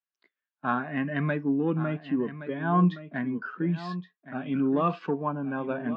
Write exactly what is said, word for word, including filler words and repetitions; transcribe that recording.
Uh, and, and may the Lord make uh, you abound and increase uh, in love for one another and